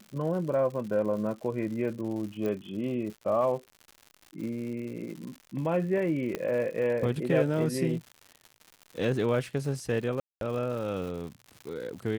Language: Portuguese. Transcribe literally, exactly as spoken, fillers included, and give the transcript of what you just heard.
não lembrava dela na correria do dia a dia e tal. E... Mas e aí? É, é, Pode ele, crer, não, ele... sim. É, eu acho que essa série, ela... ela... O que eu ia